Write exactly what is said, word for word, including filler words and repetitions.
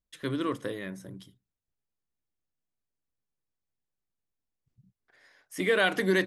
Çıkabilir ortaya yani sanki. Sigara artık